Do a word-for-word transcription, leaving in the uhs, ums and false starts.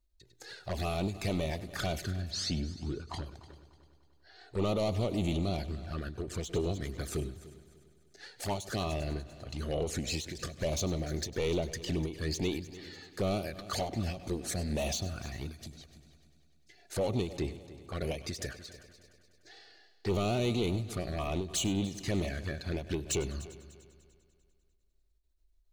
og Rane kan mærke kræfterne sive ud af kroppen. Under et ophold i vildmarken har man brug for store mængder føde. Frostgraderne og de hårde fysiske strabasser med mange tilbagelagte kilometer i sneen gør, at kroppen har brug for masser af energi. Får den ikke det, går det rigtig stærkt. Det varer ikke længe, før Rane tydeligt kan mærke, at han er blevet tyndere.